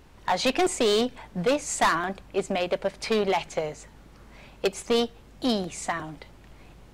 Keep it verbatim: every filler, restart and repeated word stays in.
As you can see, this sound is made up of two letters. It's the E sound.